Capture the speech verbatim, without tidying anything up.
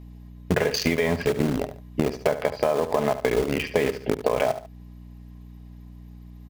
Reside en Sevilla y está casado con la periodista y escritora